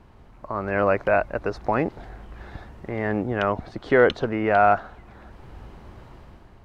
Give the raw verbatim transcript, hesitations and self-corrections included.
on there like that at this point, and you know, secure it to the uh,